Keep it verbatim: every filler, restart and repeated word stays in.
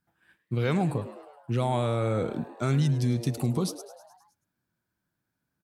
Vraiment, quoi. Genre, euh, un litre de thé de compost,